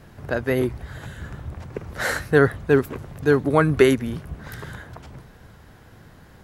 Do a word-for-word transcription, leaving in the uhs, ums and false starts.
that they, they're, they're, they're one baby